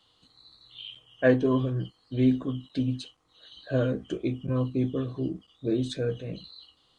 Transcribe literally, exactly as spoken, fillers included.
I told him we could teach her to ignore people who waste her time.